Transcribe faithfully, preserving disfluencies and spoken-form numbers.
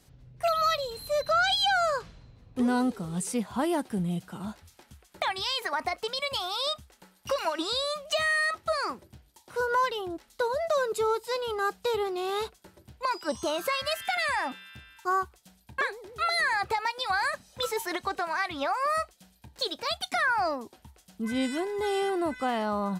すごいよ。なんか足速くねえか。とりあえず渡ってみるね。くもりんジャンプ。くもりんどんどん上手になってるね。僕天才ですから。あ、ま、まあたまにはミスすることもあるよ。切り替えてこう。自分で言うのかよ。